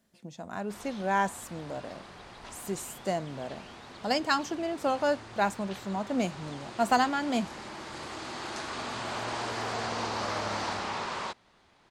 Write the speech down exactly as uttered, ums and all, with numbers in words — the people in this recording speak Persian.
میشم. عروسی رسم داره، سیستم داره. حالا این تموم شد، میریم سراغ رسم و رسومات مهمونی. مثلا من مهمونی